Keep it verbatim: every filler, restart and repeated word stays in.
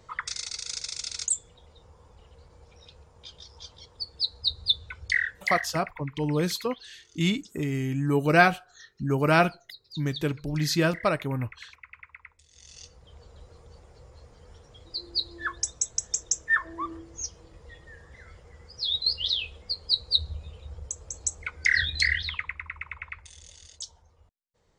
WhatsApp con todo esto y eh, lograr lograr meter publicidad para que, bueno,